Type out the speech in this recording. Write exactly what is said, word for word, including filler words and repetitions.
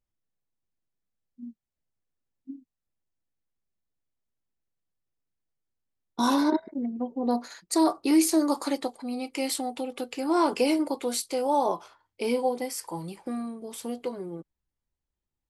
ああ、なるほど。じゃあ、ゆいさんが彼とコミュニケーションを取るときは、言語としては、英語ですか？日本語それとも、